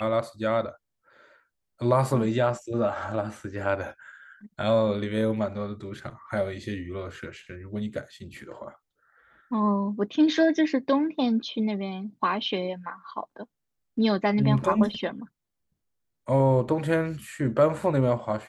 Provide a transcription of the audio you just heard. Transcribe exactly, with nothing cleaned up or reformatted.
阿拉斯加的，拉斯维加斯的，阿拉斯加的，然后里面有蛮多的赌场，还有一些娱乐设施，如果你感兴趣的话。哦，我听说就是冬天去那边滑雪也蛮好的。你有在那边嗯，滑冬过雪吗？哦，冬天去班夫那边滑雪